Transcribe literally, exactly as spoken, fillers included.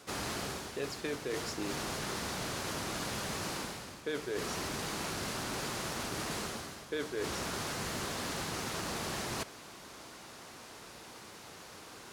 Jetzt Philpixen. Philpixen. Philpixen.